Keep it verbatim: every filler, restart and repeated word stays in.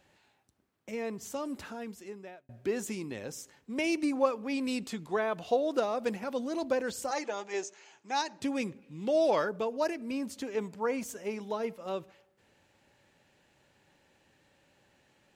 And sometimes in that busyness, maybe what we need to grab hold of and have a little better sight of is not doing more, but what it means to embrace a life of